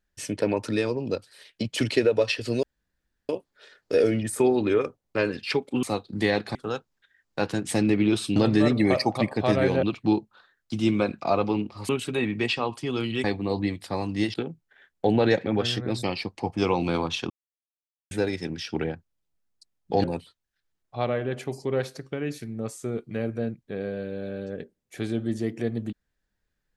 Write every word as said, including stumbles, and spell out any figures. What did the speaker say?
İsmini tam hatırlayamadım da. İlk Türkiye'de başlatan o ve öncüsü o oluyor. Yani çok uzun diğer kankalar. Zaten sen de biliyorsun bunlar dediğin Onlar gibi pa- çok pa- dikkat parayla ediyorumdur. Bu gideyim ben arabanın hasarı değil bir beş altı yıl önce kaybını alayım falan diye işte. Onlar yapmaya aynen başladıktan öyle. sonra çok popüler olmaya başladı. Bizler getirmiş buraya. Ya Onlar. parayla çok uğraştıkları için nasıl nereden eee, çözebileceklerini